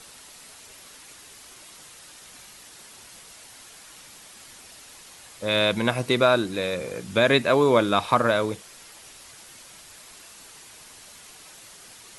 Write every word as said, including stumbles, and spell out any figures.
آه، من ناحية ايه بقى، ال- بارد قوي ولا حر قوي؟